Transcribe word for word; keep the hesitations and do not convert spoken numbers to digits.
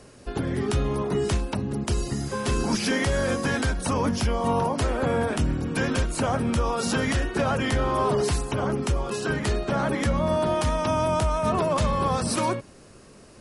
گوشه دل تو جامه، دلت اندازه دریاست، اندازه دریاست.